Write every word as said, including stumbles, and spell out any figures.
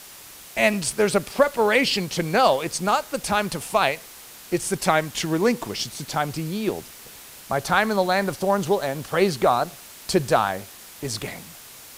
And there's a preparation to know it's not the time to fight, it's the time to relinquish, it's the time to yield. My time in the land of thorns will end, praise God, to die is gain.